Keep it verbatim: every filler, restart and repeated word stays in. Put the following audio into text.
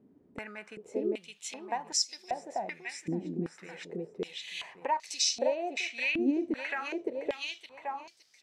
Der Medizin, weil das Bewusstsein nicht mitwirkt. Praktisch jeder, jeder, jeder, jeder,